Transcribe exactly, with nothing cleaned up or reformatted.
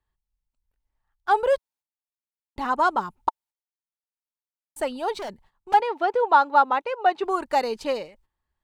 અમૃત ઢાબામાં સંયોજન મને વધુ માંગવા માટે મજબૂર કરે છે.